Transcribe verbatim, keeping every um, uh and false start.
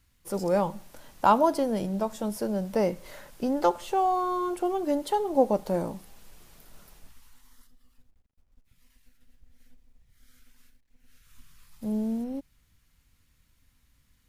쓰고요. 나머지는 인덕션 쓰는데 인덕션 저는 괜찮은 것 같아요. 음,